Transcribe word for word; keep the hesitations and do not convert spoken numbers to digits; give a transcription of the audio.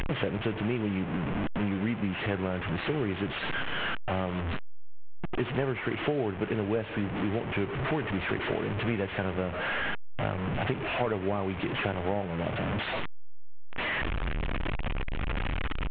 And so to me, when you when you read these headlines and stories, it's um, it's never straightforward. But in the West, we, we want to purport it to be straightforward. And to me, that's kind of a um, I think part of why we get kind of wrong a lot of times.